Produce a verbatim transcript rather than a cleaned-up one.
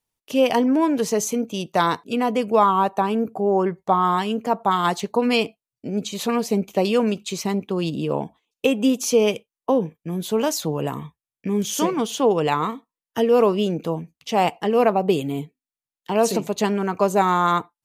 che al mondo si è sentita inadeguata, in colpa, incapace, come mi ci sono sentita io, mi ci sento io, e dice: oh, non sono la sola, non sono sì. sola, allora ho vinto, cioè allora va bene, allora sì. sto facendo una cosa